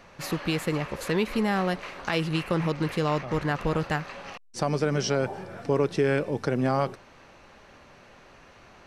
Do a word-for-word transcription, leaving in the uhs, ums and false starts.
Sú pieseň ako v semifinále a ich výkon hodnotila odborná porota. Samozrejme, že porote okrem mňa